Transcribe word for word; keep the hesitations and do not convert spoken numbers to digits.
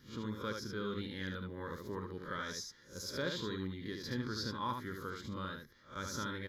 showing flexibility and a more affordable price, especially when you get ten percent off your first month by signing